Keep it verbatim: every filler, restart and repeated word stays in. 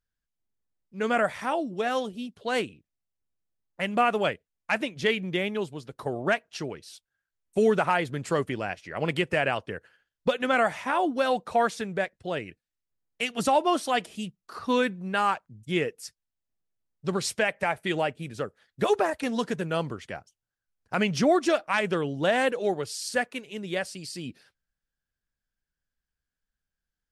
no matter how well he played. And by the way, I think Jayden Daniels was the correct choice for the Heisman Trophy last year. I want to get that out there. But no matter how well Carson Beck played, it was almost like he could not get the respect I feel like he deserved. Go back and look at the numbers, guys. I mean, Georgia either led or was second in the S E C